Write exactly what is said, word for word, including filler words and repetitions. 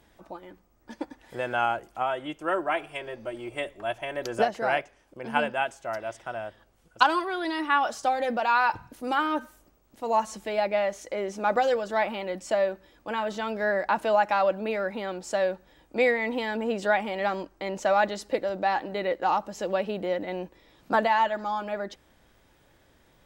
Plan. Then uh, uh, you throw right-handed, but you hit left-handed. Is That's that correct? Right. I mean, mm-hmm. how did that start? That's kind of. I don't really know how it started, but I, my philosophy, I guess, is my brother was right-handed. So when I was younger, I feel like I would mirror him. So mirroring him, he's right-handed, I'm, and so I just picked up the bat and did it the opposite way he did. And my dad or mom never.